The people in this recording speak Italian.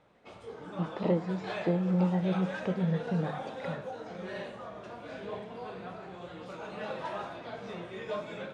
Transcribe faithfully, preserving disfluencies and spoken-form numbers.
oltre esiste nella verifica di matematica.